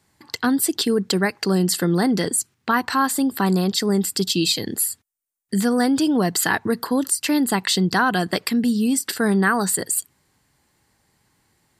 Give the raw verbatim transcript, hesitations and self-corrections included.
unsecured direct loans from lenders, bypassing financial institutions. The lending website records transaction data that can be used for analysis